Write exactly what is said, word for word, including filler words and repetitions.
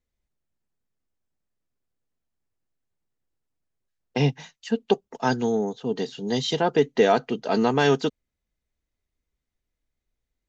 え、ちょっと、あの、そうですね。調べて、あと、あ、名前をちょっ